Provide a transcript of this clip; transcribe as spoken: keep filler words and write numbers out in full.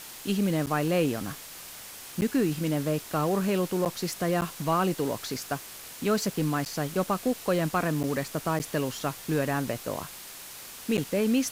ihminen vai leijona? Nykyihminen veikkaa urheilutuloksista ja vaalituloksista. Joissakin maissa jopa kukkojen paremmuudesta taistelussa lyödään vetoa. Miltei mistä